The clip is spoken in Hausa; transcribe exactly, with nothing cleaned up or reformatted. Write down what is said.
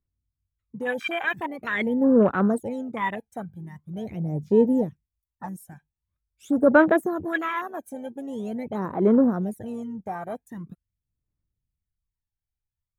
Da yaushe aka naɗa Ali Nuhu a matsayin daraktan fina-finai a Najeriya? Amsa: Shugaban ƙasa Bola Ahmed Tinubu ne ya naɗa Ali Nuhu a matsayin daraktan fina-finai.